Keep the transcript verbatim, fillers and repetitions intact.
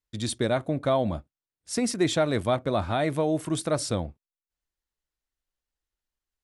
de esperar com calma, sem se deixar levar pela raiva ou frustração.